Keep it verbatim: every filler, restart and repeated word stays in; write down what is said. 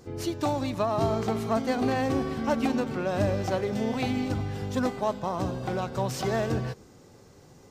Si ton rivage fraternel à Dieu ne plaise, allez mourir, je ne crois pas que l'arc-en-ciel